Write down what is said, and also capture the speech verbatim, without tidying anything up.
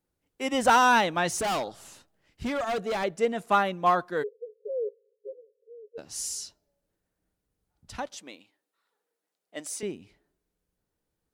It is I, myself. Here are the identifying markers. Touch me and see.